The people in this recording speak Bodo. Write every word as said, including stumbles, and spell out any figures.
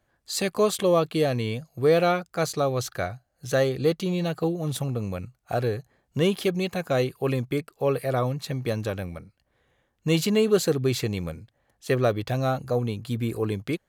चेक'स्ल'वाकियानि वेरा कास्लावस्का, जाय लेटिनिनाखौ उनसंदोंमोन आरो नै खेबनि थाखाय अलिम्पिक अल-एराउन्ड चेम्पियन जादोंमोन, नैजिनै बोसोर बैसोनिमोन जेब्ला बिथाङा गावनि गिबि अलिम्पिक